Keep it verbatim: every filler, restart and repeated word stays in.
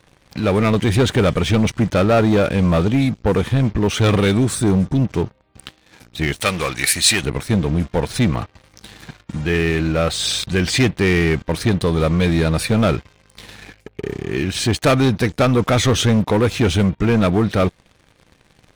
La buena noticia es que la presión hospitalaria en Madrid, por ejemplo, se reduce un punto, sigue estando al diecisiete por ciento, muy por encima de las, del siete por ciento de la media nacional. Eh, se está detectando casos en colegios en plena vuelta al